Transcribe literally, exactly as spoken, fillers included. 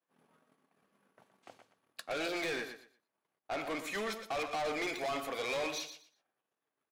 I doesn't get it. I'm confused. I'll, I'll mint one for the lols.